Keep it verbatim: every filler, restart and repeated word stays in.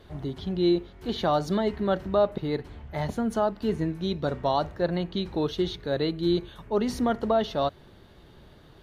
देखेंगे कि शाज़मा एक मरतबा फिर एहसन साहब की ज़िंदगी बर्बाद करने की कोशिश करेगी और इस मरतबा